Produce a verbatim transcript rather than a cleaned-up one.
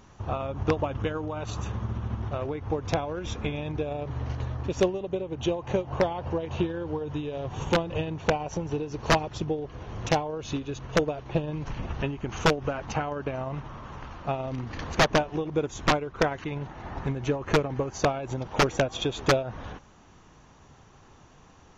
uh, built by Bear West uh, Wakeboard Towers, and uh, just a little bit of a gel coat crack right here where the uh, front end fastens. It is a collapsible tower, so you just pull that pin and you can fold that tower down. Um, it's got that little bit of spider cracking in the gel coat on both sides, and of course that's just uh,